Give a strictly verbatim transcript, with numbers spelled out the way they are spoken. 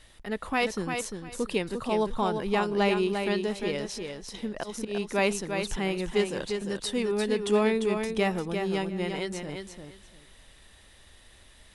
An acquaintance, An acquaintance took him to took call him upon call a young lady, young lady friend of his, to whom Elsie, Elsie Grayson, Grayson was paying a visit, visit, and the two were in the drawing room together when the young men entered. entered.